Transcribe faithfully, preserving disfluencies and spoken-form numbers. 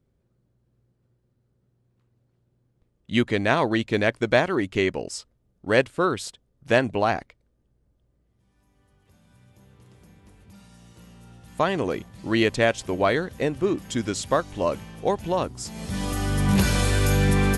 You can now reconnect the battery cables. Red first, then black. Finally, reattach the wire and boot to the spark plug or plugs.